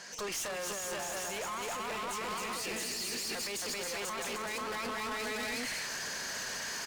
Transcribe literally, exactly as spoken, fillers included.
He says uh, the operating uses are basically